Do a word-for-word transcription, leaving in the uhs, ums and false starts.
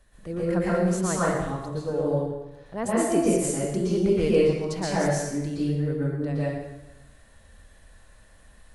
They were coming inside that part of the wall, and as they did so, Dean appeared on the terrace through the demon room window.